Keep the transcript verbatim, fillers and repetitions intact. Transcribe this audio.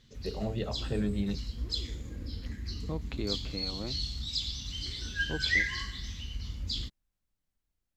Et on vit après le dîner. Ok, ok, ouais. Ok.